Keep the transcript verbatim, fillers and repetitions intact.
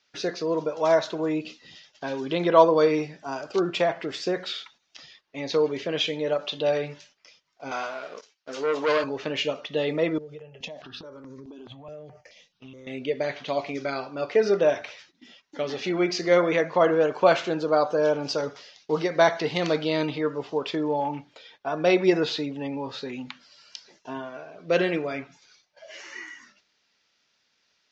six a little bit last week. Uh, we didn't get all the way uh, through chapter six, and so we'll be finishing it up today. Uh, Lord willing, we'll finish it up today. Maybe we'll get into chapter seven a little bit as well and get back to talking about Melchizedek, because a few weeks ago we had quite a bit of questions about that, and so we'll get back to him again here before too long. Uh, maybe this evening, we'll see. Uh, but anyway,